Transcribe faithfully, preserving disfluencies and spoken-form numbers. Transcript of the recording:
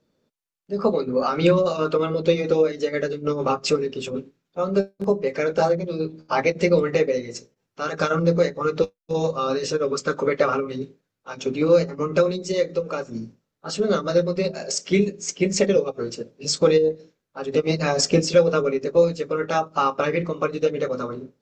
দেখো বন্ধু, আমিও আহ, তোমার মতোই হয়তো এই জায়গাটার জন্য ভাবছি অনেক কিছু। কারণ দেখো, বেকারত্ব হার কিন্তু আগের থেকে অনেকটাই বেড়ে গেছে। তার কারণ দেখো, এখনো তো আহ, দেশের অবস্থা খুব একটা ভালো নেই। আর যদিও এমনটাও নেই যে একদম কাজ নেই। আসলে না, আমাদের মধ্যে স্কিল স্কিল সেটের অভাব রয়েছে, বিশেষ করে। আর যদি আমি স্কিল সেটের কথা বলি, দেখো যে কোনো একটা প্রাইভেট কোম্পানি যদি আমি এটা কথা বলি,